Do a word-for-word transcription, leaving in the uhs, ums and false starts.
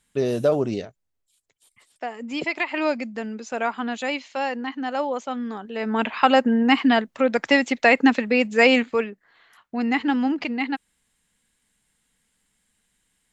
دوري يعني. فدي فكرة حلوة جدا بصراحة. أنا شايفة إن احنا لو وصلنا لمرحلة إن احنا ال productivity بتاعتنا في البيت زي الفل، وإن احنا ممكن إن احنا